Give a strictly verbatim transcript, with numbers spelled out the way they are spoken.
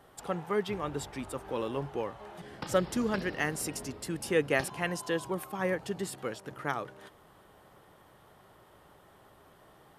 converging on the streets of Kuala Lumpur. Some two hundred sixty-two tear gas canisters were fired to disperse the crowd.